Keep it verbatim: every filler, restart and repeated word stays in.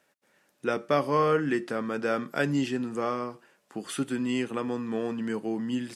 La parole est à Madame Annie Genevard, pour soutenir l'amendement numéro mille